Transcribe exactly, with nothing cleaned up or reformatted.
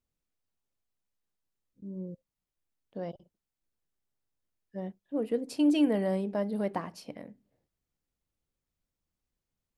嗯，对对，我觉得亲近的人一般就会打钱。